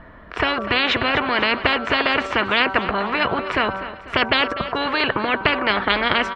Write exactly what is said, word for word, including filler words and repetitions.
उत्सव देशभर मनयतात जाल्यार सगळ्यांत भव्य उत्सव सदांच कोविल मोटॅग्न हांगा आसता।